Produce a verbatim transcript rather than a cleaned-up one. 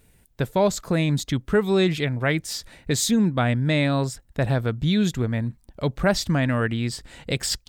The false claims to privilege and rights assumed by males that have abused women, oppressed minorities, ex-